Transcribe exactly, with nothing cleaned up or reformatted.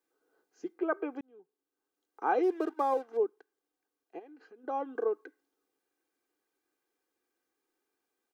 Cyclop Avenue, Iberbaum Road, and Hendon Road.